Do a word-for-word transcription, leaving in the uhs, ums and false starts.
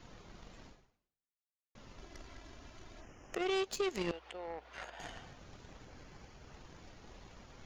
перейти в ютуб